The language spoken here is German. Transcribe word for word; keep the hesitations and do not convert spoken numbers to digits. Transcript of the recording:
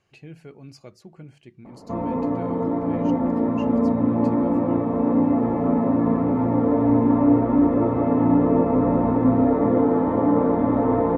Mithilfe unserer zukünftigen Instrumente der europäischen Nachbarschaftspolitik erfolgen.